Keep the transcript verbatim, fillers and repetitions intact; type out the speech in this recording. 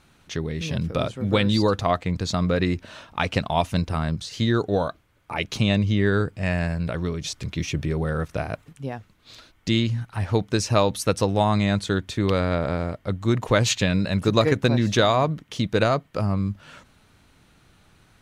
situation. But when you are talking to somebody, I can oftentimes hear or I can hear, and I really just think you should be aware of that. Yeah. D, I hope this helps. That's a long answer to a, a good question, and good luck at the new job. Keep it up. Um,